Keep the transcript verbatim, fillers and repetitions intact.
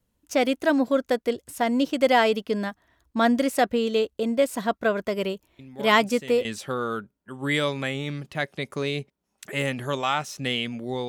ചരിത്രമുഹൂർത്തത്തിൽ സന്നിഹിതരായിരിക്കുന്ന മന്ത്രിസഭയിലെ എന്റെ സഹപ്രവർത്തകരെ, രാജ്യത്തെ